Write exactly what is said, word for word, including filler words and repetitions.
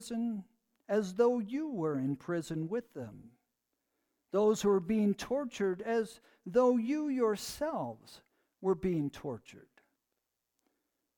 as though you were in prison with them. Those who are being tortured as though you yourselves were being tortured.